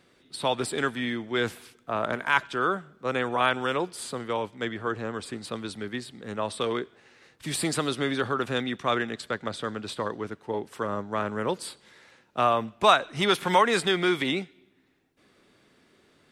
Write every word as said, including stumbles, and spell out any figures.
saw this interview with uh, an actor by the name of Ryan Reynolds. Some of y'all have maybe heard him or seen some of his movies. And also, if you've seen some of his movies or heard of him, you probably didn't expect my sermon to start with a quote from Ryan Reynolds. Um, but he was promoting his new movie,